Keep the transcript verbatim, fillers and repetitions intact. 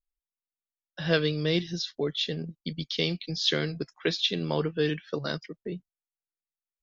Having made his fortune, he became concerned with Christian-motivated philanthropy.